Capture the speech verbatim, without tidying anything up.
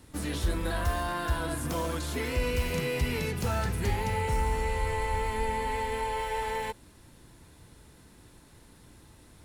Тишина звучит в ответ.